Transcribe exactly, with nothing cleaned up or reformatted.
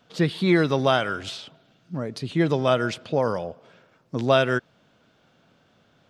to hear the letters, right? To hear the letters plural. The letter